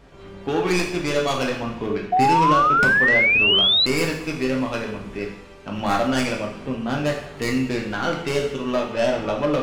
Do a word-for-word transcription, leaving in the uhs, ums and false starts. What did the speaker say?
கோவிலுக்கு வீரமகாளியம்மன் கோவில், திருவிழாக்கு பப்புடையார் திருவிழா, தேருக்கு வீரமகாளியம்மன் தேர். நம்ம அறந்தாங்கில மட்டும்தாங்க ரெண்டு நாள் தேர் திருவிழா வேற லெவல்ல